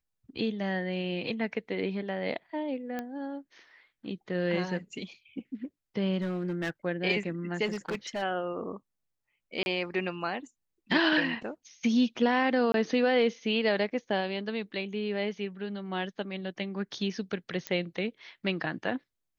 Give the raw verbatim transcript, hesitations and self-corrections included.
Y la de, y la que te dije, la de I love y todo eso. Ah, sí. Pero no me acuerdo de Es, qué si más has escucho. escuchado eh, Bruno Mars, de ¡Ah! pronto. Sí, claro, eso iba a decir. Ahora que estaba viendo mi playlist, iba a decir Bruno Mars, también lo tengo aquí súper presente. Me encanta.